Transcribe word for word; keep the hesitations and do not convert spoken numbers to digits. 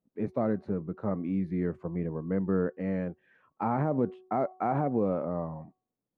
it started to become easier for me to remember. And I have a I, I have a um